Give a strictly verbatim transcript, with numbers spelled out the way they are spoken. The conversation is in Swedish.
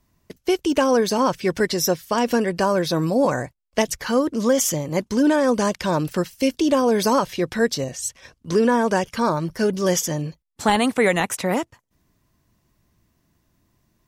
fifty dollars off your purchase of five hundred dollars or more. That's code LISTEN at Blue Nile dot com for fifty dollars off your purchase. Blue Nile dot com, code LISTEN. Planning for your next trip?